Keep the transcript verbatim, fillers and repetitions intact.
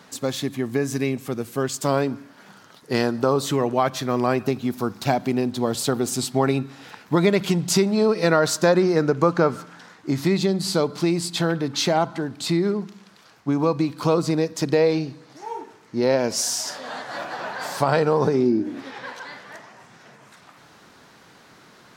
especially if you're visiting for the first time. And those who are watching online, thank you for tapping into our service this morning. We're going to continue in our study in the book of Ephesians, so please turn to chapter two. We will be closing it today. Yes, finally.